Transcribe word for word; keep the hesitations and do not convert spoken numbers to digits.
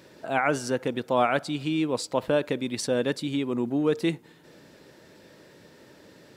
أعزك بطاعته واصطفاك برسالته ونبوته